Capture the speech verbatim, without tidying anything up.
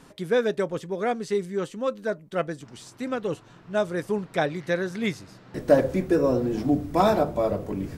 Κυβεύεται, όπως υπογράμμισε, η βιωσιμότητα του τραπεζικού συστήματος, να βρεθούν καλύτερες λύσεις. Τα επίπεδα δανεισμού πάρα πάρα πολύ